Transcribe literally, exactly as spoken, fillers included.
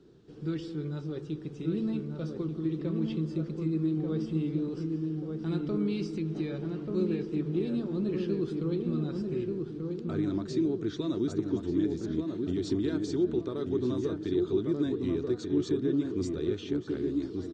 Дочь свою назвать Екатериной, поскольку великомученица Екатерина ему во сне явилась. А на том месте, где было это явление, он решил устроить монастырь. Арина Максимова пришла на выставку с двумя детьми. Ее семья всего полтора года назад переехала в Видное, и эта экскурсия для них настоящее откровение.